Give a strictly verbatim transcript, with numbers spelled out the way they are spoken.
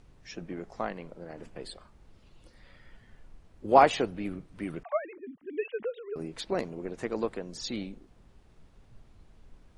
should be reclining on the night of Pesach. Why should we be reclining? The Mishnah doesn't really explain. We're going to take a look and see